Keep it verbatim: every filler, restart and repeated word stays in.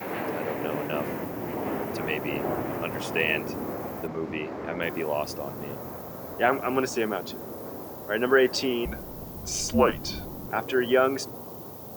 I don't know enough to maybe understand the movie. I might be lost on me. Yeah, I'm, I'm going to say I'm out too. All right, number eighteen, Slight. After a young